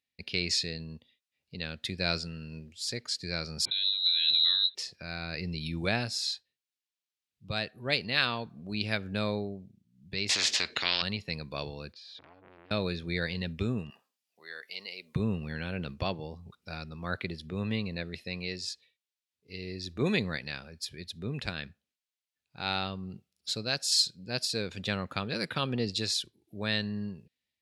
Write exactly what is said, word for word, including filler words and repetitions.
the case in, you know, two thousand six, two thousand seven, uh, in the U S. But right now, we have no basis to call anything a bubble. It's no, is we are in a boom. We are in a boom. We're not in a bubble. Uh, the market is booming, and everything is is booming right now. It's it's boom time. Um, so that's that's a general comment. The other comment is just when